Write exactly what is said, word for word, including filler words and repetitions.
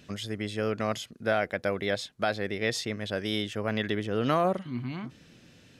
Doncs divisió d'honors de categories base, diguéssim, és a dir, juvenil divisió d'honor, uh-huh.